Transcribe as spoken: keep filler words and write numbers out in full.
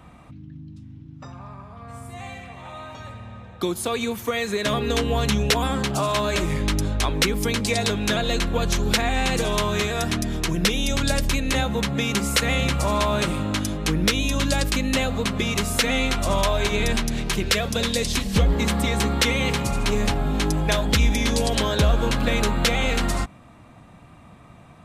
Go tell your friends that I'm the one you want, oh yeah. I'm different, girl, I'm not like what you had, oh yeah. With me, your life can never be the same, oh yeah. With me, your life can never be the same, oh yeah. Can never let you drop these tears again, yeah. Now give you all my love and play no games.